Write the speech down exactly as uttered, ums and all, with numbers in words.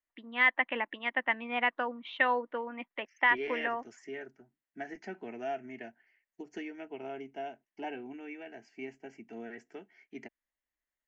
piñata, que la piñata también era todo un show, todo un espectáculo. Cierto, cierto. Me has hecho acordar, mira, justo yo me acordaba ahorita, claro, uno iba a las fiestas y todo esto, y